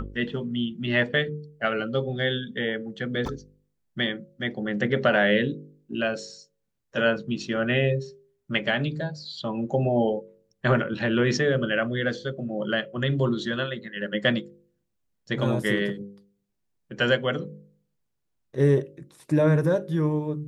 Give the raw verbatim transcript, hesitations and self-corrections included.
De hecho, mi, mi jefe, hablando con él eh, muchas veces, me, me comenta que para él las transmisiones mecánicas son como, eh, bueno, él lo dice de manera muy graciosa, como la- una involución a la ingeniería mecánica. Así como Ah, sí. que, ¿estás de acuerdo? Eh, la verdad, yo